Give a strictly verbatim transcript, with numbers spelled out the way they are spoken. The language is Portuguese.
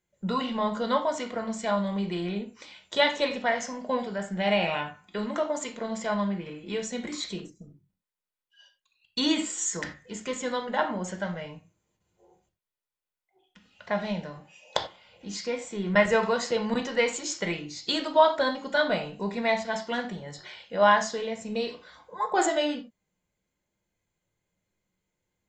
do irmão, que eu não consigo pronunciar o nome dele, que é aquele que parece um conto da Cinderela. Eu nunca consigo pronunciar o nome dele e eu sempre esqueço. Isso! Esqueci o nome da moça também. Tá vendo? Esqueci, mas eu gostei muito desses três. E do botânico também, o que mexe com as plantinhas. Eu acho ele assim meio... Uma coisa meio